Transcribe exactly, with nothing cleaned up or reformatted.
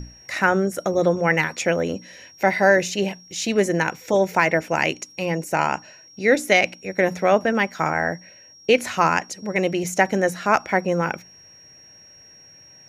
comes a little more naturally. For her, she she was in that full fight or flight and saw, you're sick, you're going to throw up in my car, it's hot, we're going to be stuck in this hot parking lot.